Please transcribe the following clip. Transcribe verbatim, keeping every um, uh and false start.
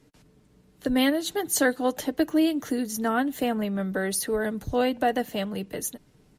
The management circle typically includes non-family members who are employed by the family business.